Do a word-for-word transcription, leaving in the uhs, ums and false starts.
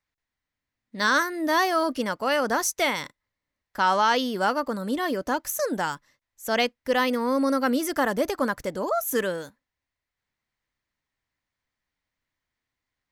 なんだよ大きな声を出して。かわいい我が子の未来を託すんだ。それっくらいの大物が自ら出てこなくてどうする。